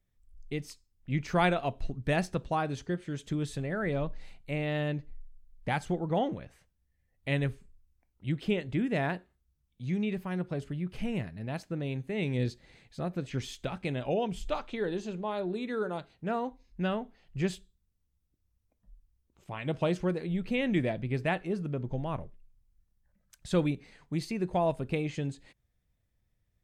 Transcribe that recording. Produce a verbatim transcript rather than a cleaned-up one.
It's you try to ap- best apply the scriptures to a scenario, and that's what we're going with. And if you can't do that, you need to find a place where you can. And that's the main thing is it's not that you're stuck in it. Oh, I'm stuck here. This is my leader. And I, no, no, just find a place where you can do that, because that is the biblical model. So we, we see the qualifications.